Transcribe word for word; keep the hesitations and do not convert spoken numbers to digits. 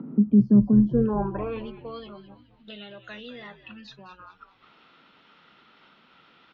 bautizó con su nombre el hipódromo de la localidad en su honor.